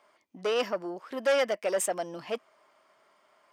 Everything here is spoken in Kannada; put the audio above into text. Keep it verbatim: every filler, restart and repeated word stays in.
ದೇಹವು ಹೃದಯದ ಕೆಲಸವನ್ನು ಹೆಚ್ಚು